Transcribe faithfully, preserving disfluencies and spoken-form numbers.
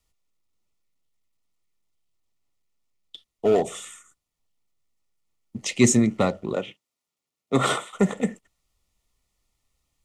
Of. Kesinlikle haklılar.